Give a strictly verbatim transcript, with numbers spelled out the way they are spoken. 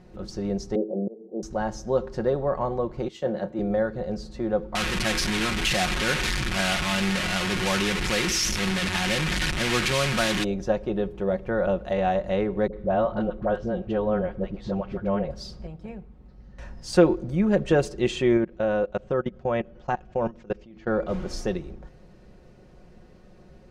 of City and State, and this is Last Look. Today we're on location at the American Institute of Architects New York chapter uh, on uh, LaGuardia Place in Manhattan, and we're joined by the Executive Director of A I A, Rick Bell, and the President, Jill Lerner. Thank you so much for joining us. Thank you. So you have just issued a thirty-point platform for the future of the city.